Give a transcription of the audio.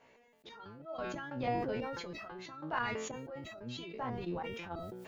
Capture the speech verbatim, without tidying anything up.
承诺将严格要求厂商把相关程序办理完成。